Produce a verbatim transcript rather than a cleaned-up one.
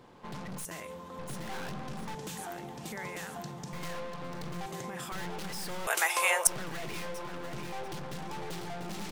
and say, God, God, here I am. My heart, my soul, and my hands are ready.